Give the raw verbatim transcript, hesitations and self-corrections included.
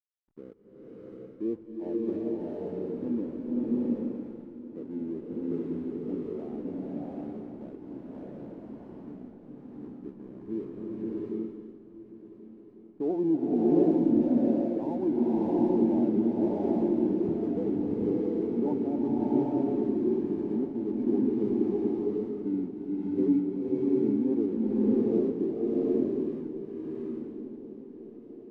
This operation is finished. Heavy is twenty-five So what we need to do is always you don't have a position. And this is a short term. The base emitter voltage